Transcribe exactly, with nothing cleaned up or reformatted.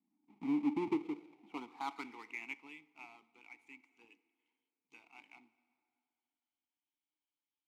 sort of happened organically, uh, but I think that, that I, I'm